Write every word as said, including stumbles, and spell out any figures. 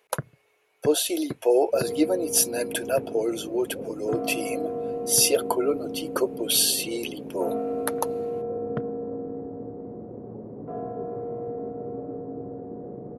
Posillipo has given its name to Naples' water polo team, Circolo Nautico Posillipo.